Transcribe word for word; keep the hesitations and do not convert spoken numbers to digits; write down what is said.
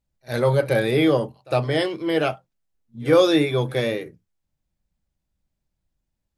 Es lo que te digo. También, mira, yo digo que